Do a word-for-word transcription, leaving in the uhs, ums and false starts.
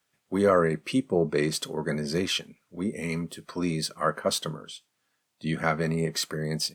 We are a people-based organization. We aim to please our customers. Do you have any experience